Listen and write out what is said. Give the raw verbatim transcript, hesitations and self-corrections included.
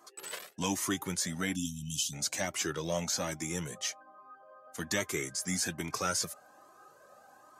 Low-frequency radio emissions captured alongside the image. For decades, these had been classified